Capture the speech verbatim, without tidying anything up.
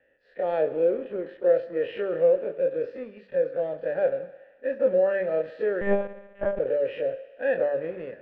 Sky blue to express the assured hope that the deceased has gone to heaven is the mourning of Syria, Cappadocia, and Armenia.